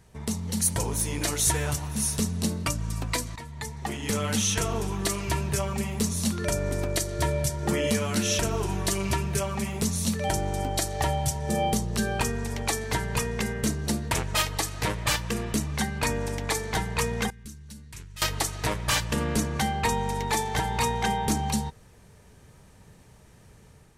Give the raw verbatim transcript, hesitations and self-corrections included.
Exposing ourselves, we are showroom dummies. We are showroom dummies.